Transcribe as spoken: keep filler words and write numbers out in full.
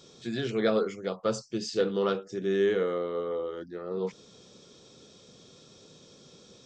Je te dis, je regarde, je regarde pas spécialement la télé, euh, ni rien.